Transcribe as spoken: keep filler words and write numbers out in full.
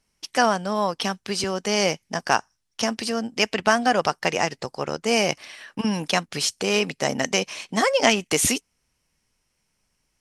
氷川のキャンプ場で、なんか、キャンプ場でやっぱりバンガローばっかりあるところで、うん、キャンプして、みたいな。で、何がいいってスイ